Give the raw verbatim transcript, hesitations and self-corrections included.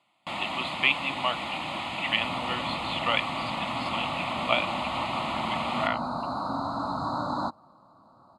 It was faintly marked with transverse stripes and slightly flattened, perfect round.